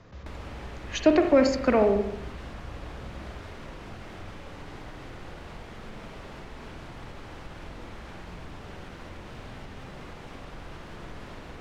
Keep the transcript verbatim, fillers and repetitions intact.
Что такое скролл?